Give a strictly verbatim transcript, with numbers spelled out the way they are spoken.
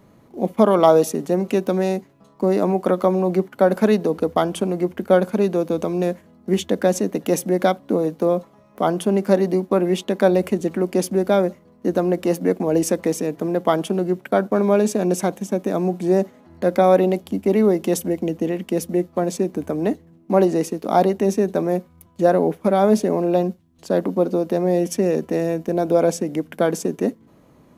ઓફરો લાવે છે, જેમ કે તમે કોઈ અમુક રકમનું ગિફ્ટ કાર્ડ ખરીદો કે પાંચસોનું ગિફ્ટ કાર્ડ ખરીદો તો તમને વીસ ટકા છે તે કેશબેક આપતું હોય, તો પાંચસોની ખરીદી ઉપર વીસ ટકા લેખે જેટલું કેશબેક આવે તે તમને કેશબેક મળી શકે છે. તમને પાંચસોનું ગિફ્ટ કાર્ડ પણ મળે છે અને સાથે સાથે અમુક જે ટકાવારી નક્કી કરી હોય કેશબેકની તે કેશબેક પણ છે તો તમને મળી જાય છે. તો આ રીતે છે તમે જ્યારે ઓફર આવે છે ઓનલાઈન સાઇટ ઉપર તો તમે છે તે તેના દ્વારા છે ગિફ્ટ કાર્ડ છે તે